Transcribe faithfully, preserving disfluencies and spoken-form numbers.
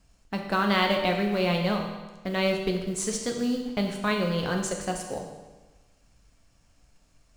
I've gone at it every way I know, and I have been consistently and finally unsuccessful.